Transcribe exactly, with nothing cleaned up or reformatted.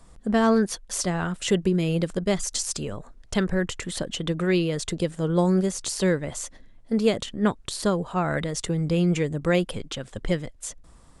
The balance staff should be made of the best steel, tempered to such a degree as to give the longest service, and yet not so hard as to endanger the breakage of the pivots.